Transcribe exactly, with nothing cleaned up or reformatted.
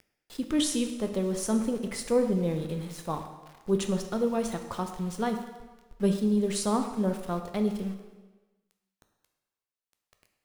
He perceived that there was something extraordinary in his fall, which must otherwise have cost him his life, but he neither saw nor felt anything.